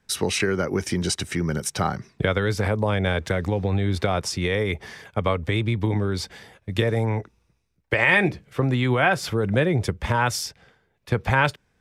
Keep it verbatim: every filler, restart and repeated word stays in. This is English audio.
So we'll share that with you in just a few minutes' time. Yeah, there is a headline at uh, global news dot c a about baby boomers getting banned from the U S for admitting to pass to past